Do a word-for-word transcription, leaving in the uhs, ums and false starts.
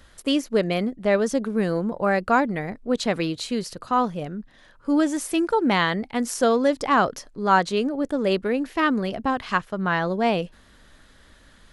these women there was a groom or a gardener, whichever you choose to call him, who was a single man and so lived out, lodging with a laboring family about half a mile away.